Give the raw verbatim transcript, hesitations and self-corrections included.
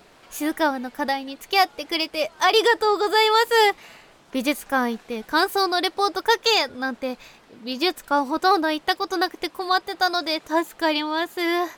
静川の課題に付き合ってくれてありがとうございます。美術館行って感想のレポート書けなんて、美術館ほとんど行ったことなくて困ってたので助かります。